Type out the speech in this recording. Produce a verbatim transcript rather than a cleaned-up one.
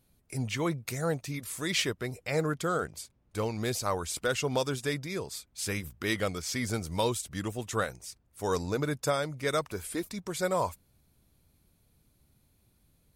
Enjoy guaranteed free shipping and returns. Don't miss our special Mother's Day deals. Save big on the season's most beautiful trends. For a limited time, get up to fifty percent off.